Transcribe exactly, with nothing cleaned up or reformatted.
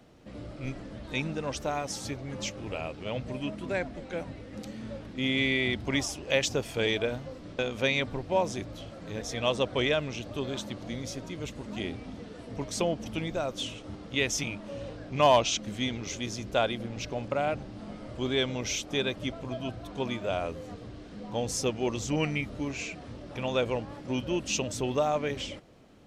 ainda não está suficientemente explorado. É um produto da época e, por isso, esta feira vem a propósito. É assim, nós apoiamos todo este tipo de iniciativas. Porquê? Porque são oportunidades. E é assim, nós que vimos visitar e vimos comprar, podemos ter aqui produto de qualidade, com sabores únicos, que não levam produtos, são saudáveis.